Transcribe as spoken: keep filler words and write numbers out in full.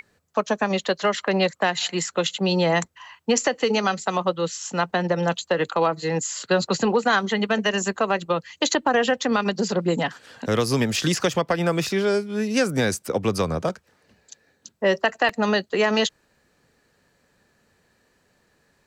Poczekam jeszcze troszkę, niech ta śliskość minie. Niestety nie mam samochodu z napędem na cztery koła, więc w związku z tym uznałam, że nie będę ryzykować, bo jeszcze parę rzeczy mamy do zrobienia. Rozumiem. Śliskość ma pani na myśli, że jezdnia jest oblodzona, tak? Tak, tak. No my, ja mieszkam